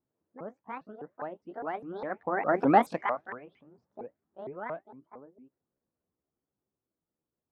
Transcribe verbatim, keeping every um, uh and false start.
Most passenger flights utilize the airport or domestic operations.